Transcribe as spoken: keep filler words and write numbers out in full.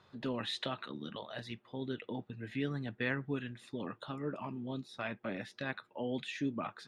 The door stuck a little as he pulled it open, revealing a bare wooden floor covered on one side by a stack of old shoeboxes.